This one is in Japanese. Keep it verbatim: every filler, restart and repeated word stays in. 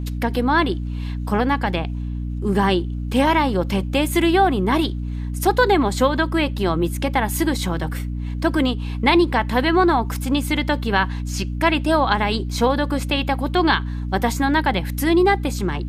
きっかけもあり、コロナ禍でうがい、手洗いを徹底するようになり、外でも消毒液を見つけたらすぐ消毒。特に何か食べ物を口にするときはしっかり手を洗い消毒していたことが私の中で普通になってしまい、